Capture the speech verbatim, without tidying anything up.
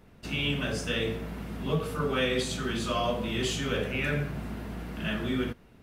Team as they look for ways to resolve the issue at hand, and we would